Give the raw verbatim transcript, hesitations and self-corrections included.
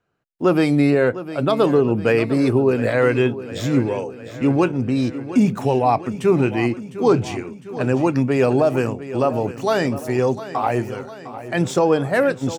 living near living another near, little baby another who inherited baby zero. Inherited. You wouldn't be equal opportunity, would you? And it wouldn't be a level, level playing field either. And so inheritance